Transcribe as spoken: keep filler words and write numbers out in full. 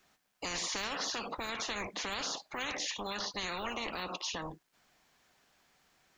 A self-supporting truss bridge was the only option.